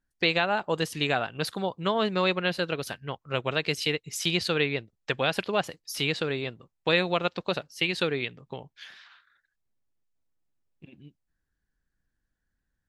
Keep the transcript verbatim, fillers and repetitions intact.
pegada o desligada. No es como, no, me voy a poner a hacer otra cosa. No, recuerda que si- sigue sobreviviendo. Te puedes hacer tu base, sigue sobreviviendo. Puedes guardar tus cosas, sigue sobreviviendo. Como,